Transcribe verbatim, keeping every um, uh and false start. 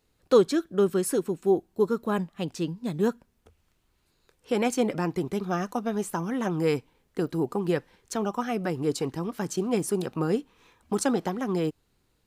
tổ chức đối với sự phục vụ của cơ quan hành chính nhà nước. Hiện nay trên địa bàn tỉnh Thanh Hóa có ba mươi sáu làng nghề, tiểu thủ công nghiệp, trong đó có hai mươi bảy nghề truyền thống và chín nghề doanh nghiệp mới, một trăm mười tám làng nghề